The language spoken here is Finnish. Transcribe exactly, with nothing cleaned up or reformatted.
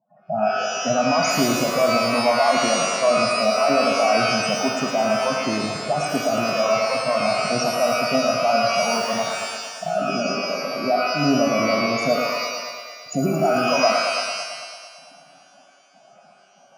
tehdään massiivisia terveydenhuollon valtion toimesta ja rajoitetaan ihmisiä, kutsutaan ne kotiin, käsketään niitä olla kotona, ei saa käydä kerran päivästä ulkona ja niin edelleen, niin se, se hinta on niin kova.